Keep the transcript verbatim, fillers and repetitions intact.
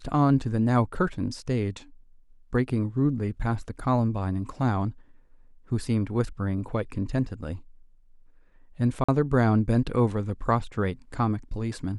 on to the now curtained stage, breaking rudely past the Columbine and clown, who seemed whispering quite contentedly, and Father Brown bent over the prostrate comic policeman.